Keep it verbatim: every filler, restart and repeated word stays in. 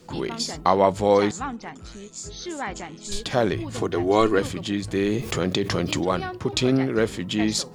ways. Our voice tally for the World Refugees Day twenty twenty-one, putting refugees